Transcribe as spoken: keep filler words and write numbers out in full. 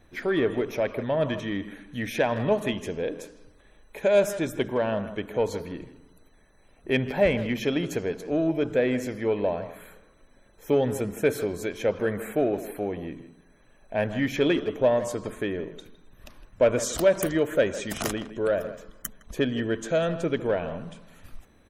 The tree of which I commanded you, you shall not eat of it. Cursed is the ground because of you. In pain you shall eat of it all the days of your life. Thorns and thistles it shall bring forth for you, and you shall eat the plants of the field. By the sweat of your face you shall eat bread, till you return to the ground,